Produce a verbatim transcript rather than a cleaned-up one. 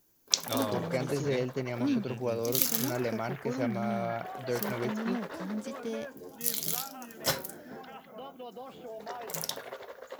ああ、porqueですね。antes de él うん。teníamos うん otro うん。jugador, で、un なんか alemán que se 心に llamaba Dirk そういうも Nowitzki. のを感じて